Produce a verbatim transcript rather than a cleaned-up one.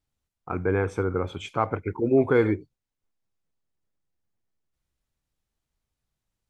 al benessere della società, perché comunque